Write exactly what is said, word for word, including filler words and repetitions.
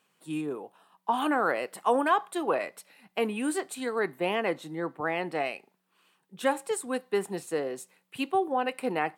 you. Honor it, own up to it, and use it to your advantage in your branding. Just as with businesses, people want to connect